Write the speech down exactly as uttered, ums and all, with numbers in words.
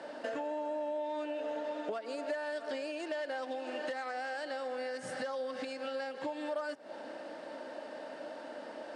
وإذا قيل لهم تعالوا يستغفر لكم رسول